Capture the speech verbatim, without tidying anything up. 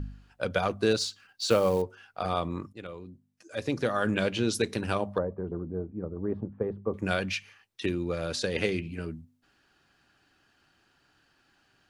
about this. So, um, you know, I think there are nudges that can help, right? There's the, the you know, the recent Facebook nudge to uh, say, hey, you know,